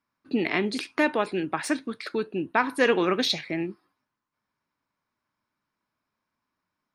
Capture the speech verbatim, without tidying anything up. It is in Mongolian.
нь амжилттай болно, бас л бүтлгүүд нь бага зэрэг урагш ахина.